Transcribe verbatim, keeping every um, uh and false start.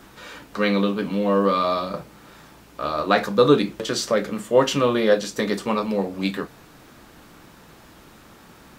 bring a little bit more uh, uh, likability. Just like, unfortunately, I just think it's one of the more weaker.